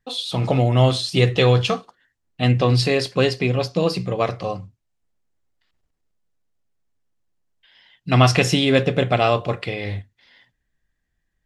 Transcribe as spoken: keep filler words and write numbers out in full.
son como unos siete, ocho. Entonces puedes pedirlos todos y probar todo. No más que sí, vete preparado porque